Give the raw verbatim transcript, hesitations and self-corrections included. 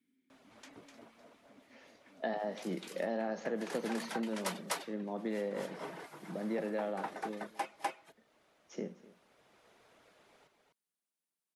Eh sì, era- sarebbe stato il mio secondo nome, Ciro Immobile, bandiera della Lazio. Sì.